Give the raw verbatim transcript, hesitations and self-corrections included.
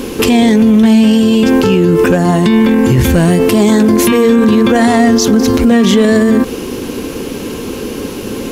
can make you cry, if I can fill your eyes with pleasure.